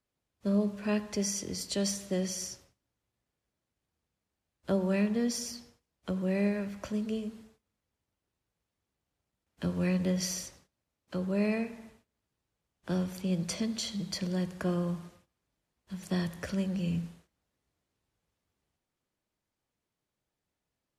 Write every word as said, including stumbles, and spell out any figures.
The whole practice is just this awareness, aware of clinging, awareness, aware of the intention to let go of that clinging.